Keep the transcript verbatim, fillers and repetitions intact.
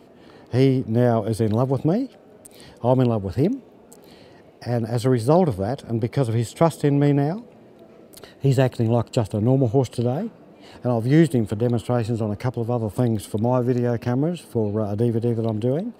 He now is in love with me, I'm in love with him, and as a result of that, and because of his trust in me now, he's acting like just a normal horse today, and I've used him for demonstrations on a couple of other things for my video cameras for a D V D that I'm doing.